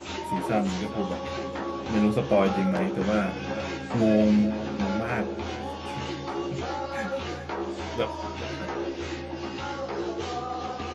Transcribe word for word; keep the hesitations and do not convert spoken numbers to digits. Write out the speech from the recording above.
ซีซั่นก็คือแบบไม่รู้สปอยจริงไหมแต่ว่างงงงมากแบบ